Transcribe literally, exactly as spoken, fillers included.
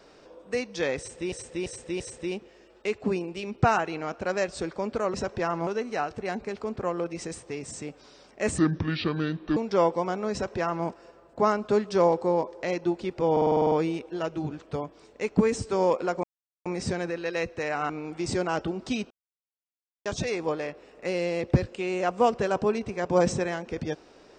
dei gesti sti, sti, sti, e quindi imparino attraverso il controllo, sappiamo, degli altri anche il controllo di se stessi. È semplicemente un gioco, ma noi sappiamo quanto il gioco educhi poi l'adulto, e questo la Commissione delle Lette ha visionato un kit piacevole, eh, perché a volte la politica può essere anche piacevole.